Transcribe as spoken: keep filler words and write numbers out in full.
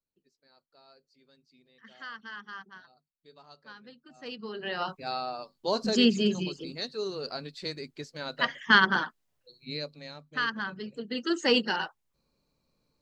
इसमें आपका जीवन जीने का, हाँ हाँ हाँ हाँ विवाह हाँ करने बिल्कुल का, सही बोल रहे हो आप। या बहुत सारी जी जी चीजें जी होती जी हैं जो अनुच्छेद इक्कीस में आता हाँ है। हाँ हाँ तो ये अपने आप में हाँ एक हाँ बहुत बिल्कुल बिल्कुल सही कहा।